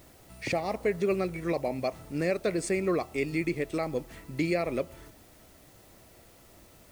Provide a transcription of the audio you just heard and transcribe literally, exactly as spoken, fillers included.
sharp എഡ്ജുകൾ നൽകിയിട്ടുള്ള bumper, നേർത്ത ഡിസൈനിലുള്ള L E D ഹെഡ്ലാമ്പും D R എല്ലും